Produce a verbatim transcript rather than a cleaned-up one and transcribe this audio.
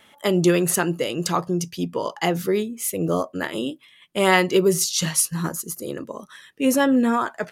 and doing something, talking to people every single night. And it was just not sustainable because I'm not a